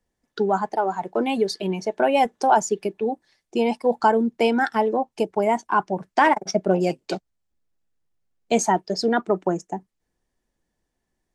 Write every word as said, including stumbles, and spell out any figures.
tú vas a trabajar con ellos en ese proyecto, así que tú tienes que buscar un tema, algo que puedas aportar a ese proyecto. Exacto, es una propuesta.